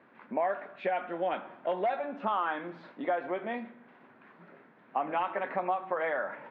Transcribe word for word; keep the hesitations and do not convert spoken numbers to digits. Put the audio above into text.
Mark chapter one. Eleven times, you guys with me? I'm not going to come up for air.